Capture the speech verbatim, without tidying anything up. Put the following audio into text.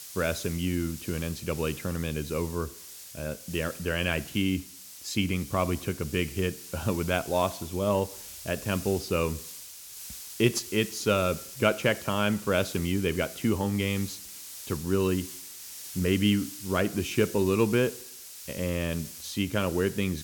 for S M U to an N C double A tournament is over. Uh, their, their N I T seeding probably took a big hit uh, with that loss as well at Temple. So it's it's uh, gut check time for S M U. They've got two home games to really maybe right the ship a little bit and see kind of where things